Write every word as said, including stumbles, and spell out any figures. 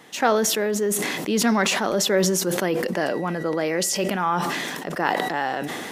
trellis roses. These are more trellis roses with like the one of the layers taken off. I've got um,